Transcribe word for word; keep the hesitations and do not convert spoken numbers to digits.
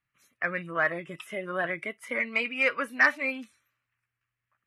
And when the letter gets here, the letter gets here, and maybe it was nothing.